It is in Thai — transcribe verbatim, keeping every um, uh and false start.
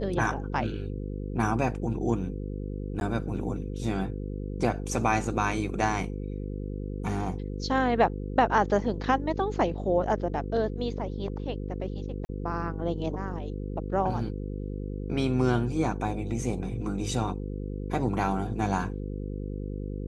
เอออหยากลองไปนาวอืมหนาวแบบอุ่นๆหนาวแบบอุ่นๆใช่ไหมแบบสบายๆอยู่ได้อ่าใช่แบบแบบอาจจะถึงขั้นไม่ต้องใส่โค้ทอาจจะแบบเออมีใส่ฮีทเทคแต่เป็นฮีทเทคแบบบางอะไรเงี้ยได้แบบรอดอืมมีเมืองที่อยากไปเป็นพิเศษไหมเมืองที่ชอบให้ผมเดานะนารา